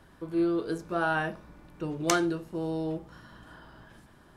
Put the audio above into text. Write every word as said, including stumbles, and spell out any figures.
Review is by the wonderful